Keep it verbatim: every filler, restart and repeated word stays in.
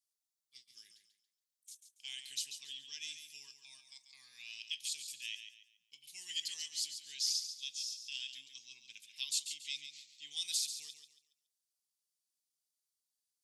Agreed. All right, Chris, well, are you ready for our, our uh, episode today? But before we get to our episode, Chris, let's uh, do a little bit of housekeeping. If you want to support